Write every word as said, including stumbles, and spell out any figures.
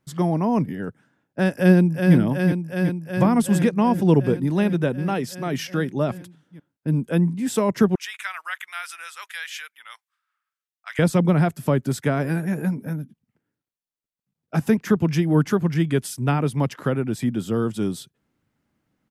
what's going on here? And, and, and you know, and, and, and Vanas was getting off a little bit, and he landed that nice, nice straight left. And and you saw Triple G kind of recognize it as, okay, shit, you know, I guess I'm going to have to fight this guy. And, and, and I think Triple G, where Triple G gets not as much credit as he deserves, is